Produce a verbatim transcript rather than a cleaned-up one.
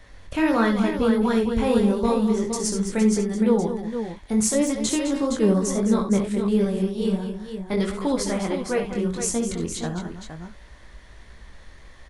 Caroline had been away paying a long visit to some friends in the north, and so the two little girls had not met for nearly a year, and of course they had a great deal to say to each other.